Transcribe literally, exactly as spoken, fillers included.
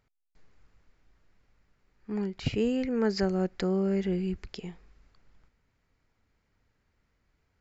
мультфильм о золотой рыбке